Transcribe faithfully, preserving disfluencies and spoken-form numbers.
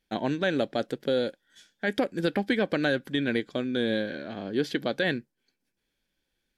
ஆன்லைனில் பார்த்தப்ப I thought இந்த டாப்பிக்காக பண்ணால் எப்படின்னு நினைக்கோன்னு யோசிச்சு பார்த்தேன்.